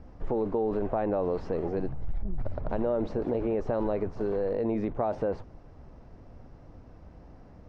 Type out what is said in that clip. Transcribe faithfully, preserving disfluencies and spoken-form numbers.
full of gold and find all those things. It, I know I'm making it sound like it's a, an easy process,